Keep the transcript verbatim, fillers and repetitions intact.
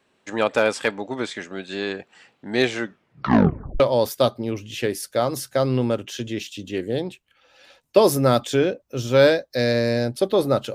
Je m'y intéresserai beaucoup parce que je me dis, mais je... O ostatni już dzisiaj skan, skan numer trzydzieści dziewięć. To znaczy, że, e, co to znaczy?